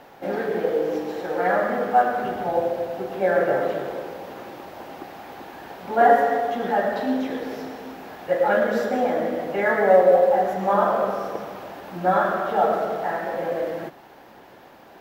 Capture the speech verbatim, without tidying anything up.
Your days surrounded by people who care about you. Blessed to have teachers that understand their role as models, not just academic